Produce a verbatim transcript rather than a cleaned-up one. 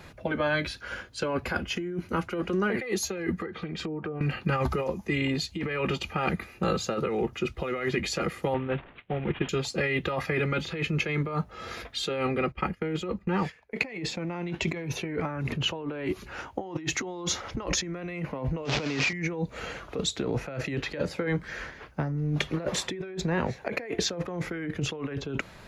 polybags, so I'll catch you after I've done that. Okay, so Bricklink's all done. Now I've got these eBay orders to pack. As I said, they're all just polybags except from this one, which is just a Darth Vader meditation chamber. So I'm going to pack those up now. Okay, so now I need to go through and consolidate all these drawers. Not too many, well, not as many as usual, but still a fair few to get through. And let's do those now. Okay, so I've gone through, consolidated